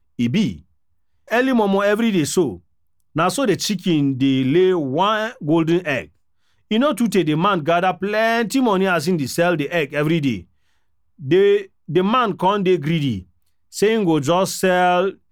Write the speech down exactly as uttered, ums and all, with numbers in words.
E be, early momo every day so, na so the chicken dey lay one golden egg. E no too tey the man gather plenty money as him dey sell the egg every day. The, the man con dey greedy, say him go just sell